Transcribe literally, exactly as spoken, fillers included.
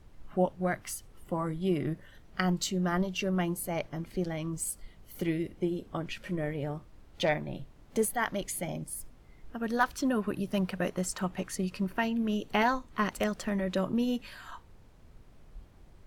what works for you and to manage your mindset and feelings through the entrepreneurial journey. Does that make sense? I would love to know what you think about this topic, so you can find me Elle at elle turner dot me